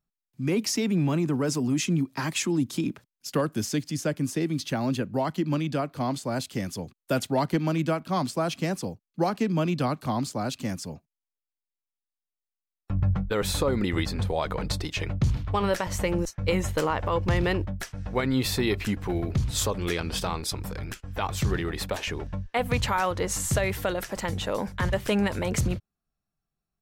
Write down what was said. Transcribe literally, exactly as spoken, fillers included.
Make saving money the resolution you actually keep. Start the sixty second savings challenge at rocketmoney.com slash cancel. That's rocketmoney.com slash cancel. rocketmoney.com slash cancel. There are so many reasons why I got into teaching. One of the best things is the light bulb moment. When you see a pupil suddenly understand something, that's really, really special. Every child is so full of potential, and the thing that makes me